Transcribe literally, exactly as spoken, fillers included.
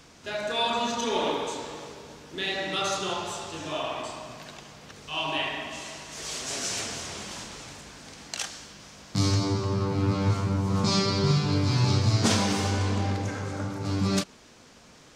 That God has joined, men must not divide. Amen.